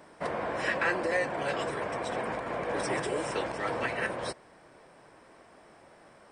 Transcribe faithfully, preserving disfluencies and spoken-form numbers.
And uh, my other interest, it's all filmed around my house.